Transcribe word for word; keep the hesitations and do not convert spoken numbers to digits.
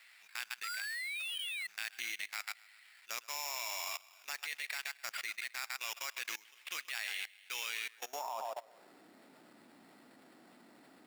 ท่านในการทำหน้าที่นะครับแล้วก็หลักเกณฑ์ในการตัดสินนะครับเราก็จะดูส่วนใหญ่โดย overall